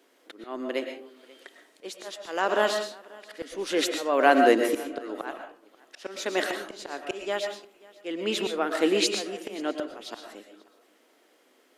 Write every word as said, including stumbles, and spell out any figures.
tu nombre. Estas palabras, Jesús estaba orando en cierto lugar, son semejantes a aquellas que el mismo evangelista dice en otro pasaje.